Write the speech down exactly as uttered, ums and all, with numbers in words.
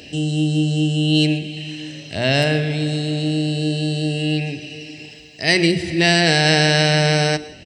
آمين. ألف لام